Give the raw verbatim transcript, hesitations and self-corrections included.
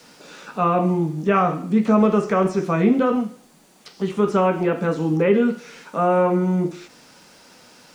Ähm, ja, wie kann man das Ganze verhindern? Ich würde sagen, ja, personell. Ähm,